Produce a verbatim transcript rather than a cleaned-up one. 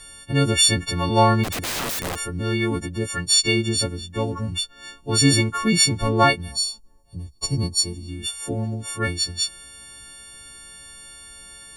Another symptom alarming to people familiar with the different stages of his doldrums was his increasing politeness and a tendency to use formal phrases.